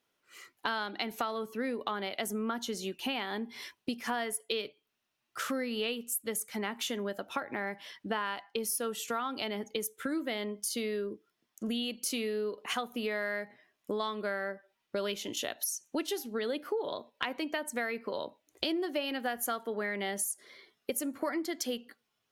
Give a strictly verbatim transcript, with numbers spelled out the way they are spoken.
um, and follow through on it as much as you can, because it creates this connection with a partner that is so strong and it is proven to lead to healthier, longer relationships, which is really cool. I think that's very cool. In the vein of that self-awareness, it's important to take